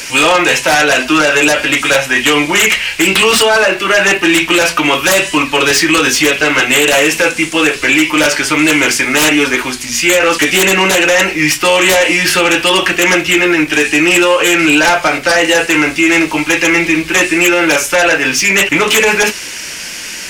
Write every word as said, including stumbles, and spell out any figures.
donde está a la altura de las películas de John Wick, incluso a la altura de películas como Deadpool, por decirlo de cierta manera. Este tipo de películas que son de mercenarios, de justicieros, que tienen una gran historia y sobre todo que te mantienen entretenido en la pantalla, te mantienen completamente entretenido en la sala del cine y no quieres des